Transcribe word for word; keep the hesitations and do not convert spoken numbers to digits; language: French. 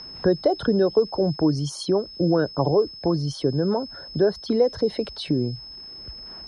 Peut-être une recomposition ou un repositionnement doivent-ils être effectués.